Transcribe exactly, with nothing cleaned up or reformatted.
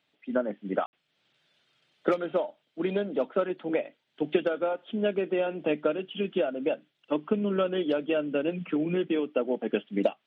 비난했습니다. 그러면서 우리는 역사를 통해 독재자가 침략에 대한 대가를 치르지 않으면 더 큰 혼란을 야기한다는 교훈을 배웠다고 밝혔습니다.